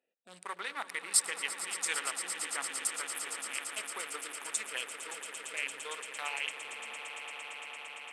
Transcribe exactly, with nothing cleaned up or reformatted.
Un problema che rischia di affliggere la pubblica amministrazione è quello del cosiddetto vendor tightening.